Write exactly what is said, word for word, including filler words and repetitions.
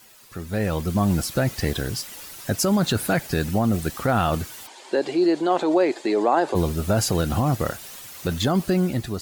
prevailed among the spectators had so much affected one of the crowd that he did not await the arrival of the vessel in harbor, but jumping into a